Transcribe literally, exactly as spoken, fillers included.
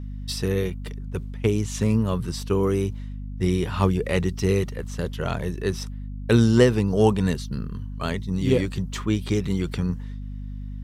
music, the pacing of the story, the how you edit it, et cetera. It's, it's a living organism, right? And you, yeah. you can tweak it, and you can